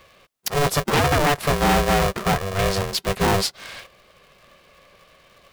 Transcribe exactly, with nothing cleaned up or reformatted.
And it's a part of the work for very, very important reasons, because